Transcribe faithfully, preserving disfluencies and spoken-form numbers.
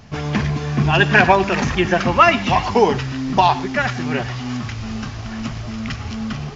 Ale prawa autorskie zachowajcie. O kur... Ba! Wykasy brać.